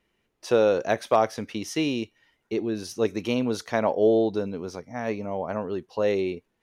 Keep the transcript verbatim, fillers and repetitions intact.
to Xbox and P C, it was like the game was kind of old, and it was like, ah, you know, I don't really play